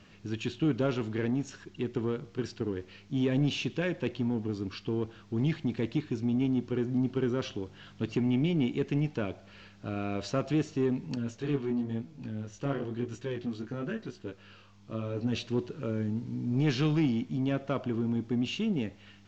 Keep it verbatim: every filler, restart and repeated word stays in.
и зачастую даже в границах этого пристроя. И они считают таким образом, что у них никаких изменений не произошло. Но тем не менее это не так. В соответствии с требованиями старого градостроительного законодательства, значит, вот нежилые и неотапливаемые помещения